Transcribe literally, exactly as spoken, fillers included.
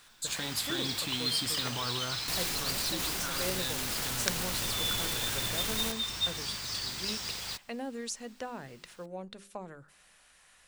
Transferring to U C Santa Barbara. At first, some horses were covered for the government, others were too weak, and others had died for want of fodder.